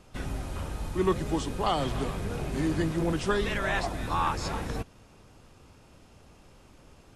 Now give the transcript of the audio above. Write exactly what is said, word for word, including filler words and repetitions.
We're looking for supplies, though. Anything you want to trade? Better ask the boss.